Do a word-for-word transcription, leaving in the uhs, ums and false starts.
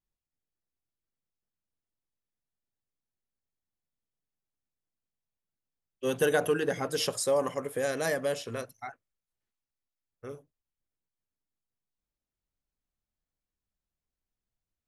ترجع تقول لي دي حياتي الشخصيه وانا حر فيها؟ لا يا باشا، لا تعال. ها؟